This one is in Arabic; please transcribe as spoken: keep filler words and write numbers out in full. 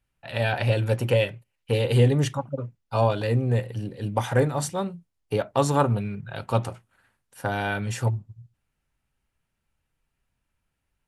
هي هي الفاتيكان. هي هي ليه مش قطر؟ اه لان ال- البحرين اصلا هي اصغر من قطر، فمش هم.